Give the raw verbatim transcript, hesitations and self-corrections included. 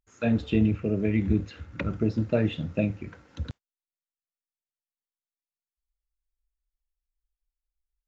Thanks, Jenny, for a very good uh, presentation. Thank you.